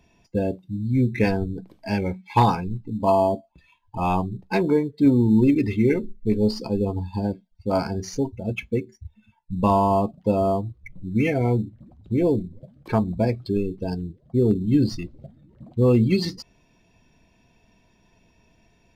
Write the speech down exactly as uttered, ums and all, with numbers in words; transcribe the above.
that you can ever find, but um, I'm going to leave it here because I don't have uh, any silk touch picks, but uh, we are we'll come back to it and we'll use it we'll use it